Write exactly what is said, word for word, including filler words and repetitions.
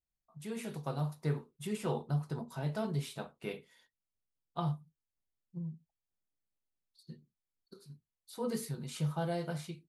住所とかなくても、住所なくても変えたんでしたっけ？あ、うん。そそうですよね。支払いがしっ